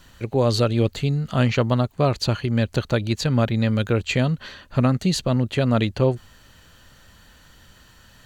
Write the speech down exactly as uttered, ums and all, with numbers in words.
երկու հազար յոթին այն ժամանակվա Արցախի մեր թղթագիծը Մարինե Մկրտչյան Հրանտի սպանության առիթով